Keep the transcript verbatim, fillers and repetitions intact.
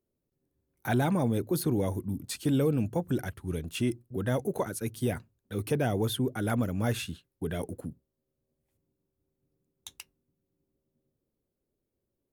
Alama mai kusurwa huɗu cikin launin purple a Turance, guda uku a tsakiya, ɗauke da wasu alamar mashi guda uku.